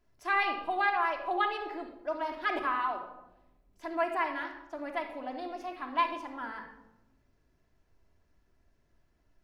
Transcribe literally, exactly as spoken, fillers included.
ใช่เพราะว่าอะไรเพราะว่านี่มันคือโรงแรมห้าดาวฉันไว้ใจนะฉันไว้ใจคุณแล้วนี่ไม่ใช่ครั้งแรกที่ฉันมา